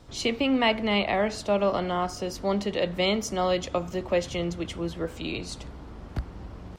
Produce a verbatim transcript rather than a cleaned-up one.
Shipping magnate Aristotle Onassis wanted advance knowledge of the questions which was refused.